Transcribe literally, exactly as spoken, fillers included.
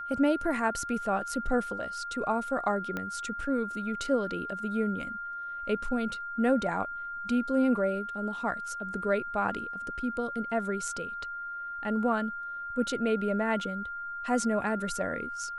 It may perhaps be thought superfluous to offer arguments to prove the utility of the Union, a point, no doubt, deeply engraved on the hearts of the great body of the people in every state, and one which, it may be imagined, has no adversaries.